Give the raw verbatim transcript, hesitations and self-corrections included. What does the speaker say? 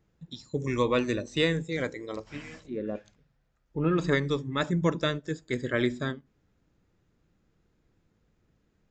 hijo global de la ciencia, la tecnología y el arte. Uno de los eventos más importantes que se realizan